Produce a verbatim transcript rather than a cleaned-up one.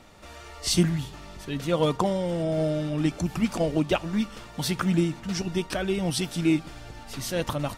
c'est lui. C'est-à-dire, quand on l'écoute lui, quand on regarde lui, on sait qu'il est toujours décalé, on sait qu'il est... C'est ça être un artiste.